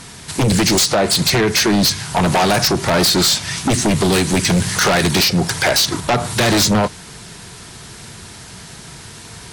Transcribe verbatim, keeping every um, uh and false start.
individual states and territories on a bilateral basis if we believe we can create additional capacity. But that is not